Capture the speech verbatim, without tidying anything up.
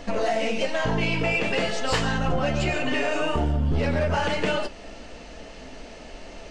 Play cannot be made bitch no matter what you do. Everybody knows.